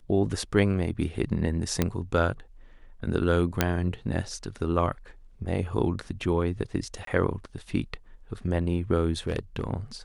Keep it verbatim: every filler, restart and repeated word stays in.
All the spring may be hidden in the single bud, and the low ground nest of the lark may hold the joy that is to herald the feet of many rose-red dawns.